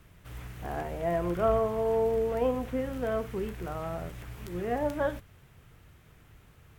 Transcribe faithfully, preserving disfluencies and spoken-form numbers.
I am going to the wheat lot with a